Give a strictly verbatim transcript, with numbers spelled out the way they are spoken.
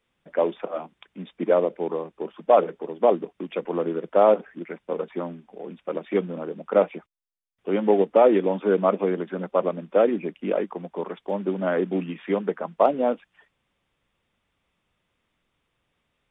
causa inspirada por, por su padre, por Osvaldo, lucha por la libertad y restauración o instalación de una democracia. Estoy en Bogotá y el once de marzo hay elecciones parlamentarias y aquí hay, como corresponde, una ebullición de campañas.